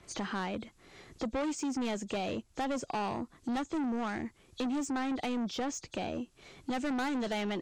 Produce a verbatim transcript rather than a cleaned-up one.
to hide. The boy sees me as gay, that is all, nothing more. In his mind I am just gay. Never mind that I am an